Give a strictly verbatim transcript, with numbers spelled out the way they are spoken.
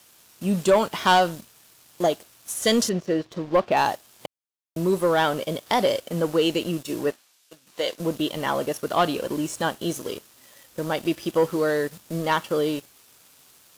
you don't have like sentences to look at and move around and edit in the way that you do with that would be analogous with audio, at least not easily. There might be people who are naturally